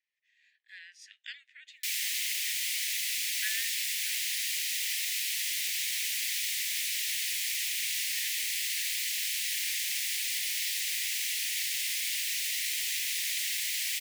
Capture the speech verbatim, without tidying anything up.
Uh, so I'm approaching the...